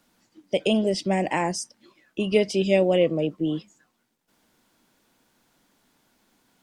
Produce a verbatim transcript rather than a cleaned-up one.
the Englishman asked, eager to hear what it might be.